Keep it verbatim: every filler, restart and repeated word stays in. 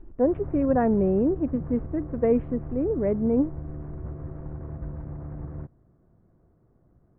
Don't you see what I mean? He persisted vivaciously, reddening.